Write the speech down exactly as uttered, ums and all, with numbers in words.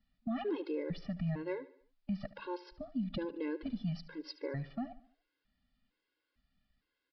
Why, my dear, said the other, is it possible you don't know that he is Prince Fairyfoot?